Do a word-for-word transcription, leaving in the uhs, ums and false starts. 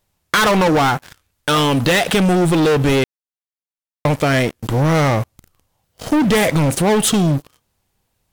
I don't know why. Um, Dak can move a little bit. I don't think, bruh, who Dak gonna throw to